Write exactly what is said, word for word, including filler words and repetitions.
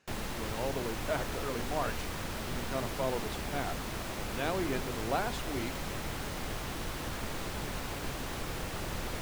going all the way back to early March. You can kind of follow this path. Now we get to the last week.